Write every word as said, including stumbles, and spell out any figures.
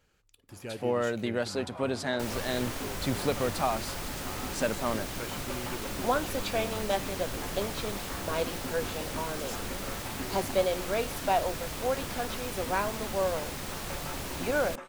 for the wrestler to put his hands and to flip or toss said opponent. Once a training method of the ancient, mighty Persian army has been embraced by over forty countries around the world. Europe